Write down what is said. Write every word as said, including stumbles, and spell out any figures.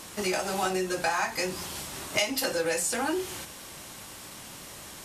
the other one in the back and enter the restaurant.